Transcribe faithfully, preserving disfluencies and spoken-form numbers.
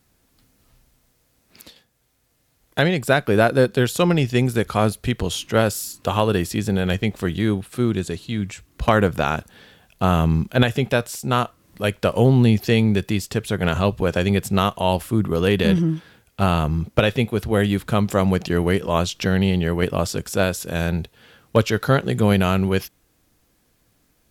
I mean, exactly that, that. There's so many things that cause people stress the holiday season, and I think for you, food is a huge part of that. Um, and I think that's not like the only thing that these tips are going to help with. I think it's not all food related. Mm-hmm. Um, but I think with where you've come from with your weight loss journey and your weight loss success and what you're currently going on with